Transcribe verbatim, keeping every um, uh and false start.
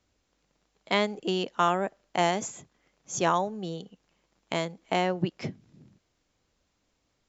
N A R S, Xiaomi, and Airwick